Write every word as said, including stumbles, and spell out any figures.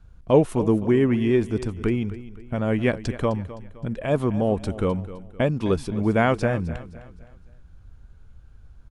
Oh, for the weary years that have been, and are yet to come, and ever more to come, endless and without end!